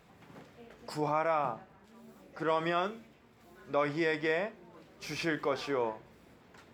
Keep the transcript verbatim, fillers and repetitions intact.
구하라. 그러면 너희에게 주실 것이요